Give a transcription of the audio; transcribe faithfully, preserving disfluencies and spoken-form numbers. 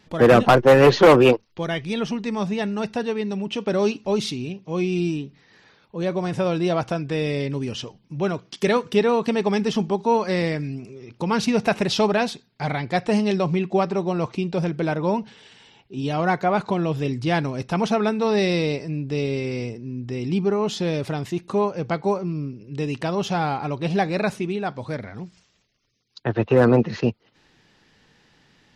Por pero aquí, aparte de eso, bien. Por aquí en los últimos días no está lloviendo mucho, pero hoy hoy sí, hoy hoy ha comenzado el día bastante nubioso. Bueno, creo quiero que me comentes un poco eh, cómo han sido estas tres obras. Arrancaste en el dos mil cuatro con los Quintos del Pelargón y ahora acabas con los del Llano. Estamos hablando de, de, de libros, eh, Francisco, eh, Paco, mm, dedicados a, a lo que es la guerra civil, a posguerra, ¿no? Efectivamente, sí.